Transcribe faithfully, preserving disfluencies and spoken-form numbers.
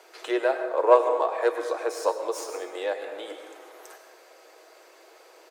قيل رغم حفظ حصة مصر من مياه النيل